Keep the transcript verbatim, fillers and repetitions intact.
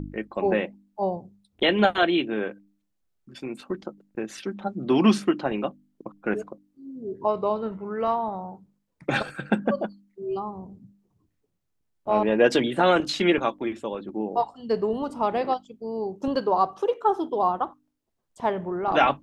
건데 어, 어. 옛날이 그 무슨 술탄 그 술탄 노르 술탄인가 막 그랬을 거야. 오, 아, 나는 몰라. 나 그것도 몰라. 아 아, 미안 내가 좀 이상한 취미를 갖고 있어가지고 아, 근데 너무 잘해가지고. 근데 너 아프리카서도 알아? 잘 몰라. 근데 아,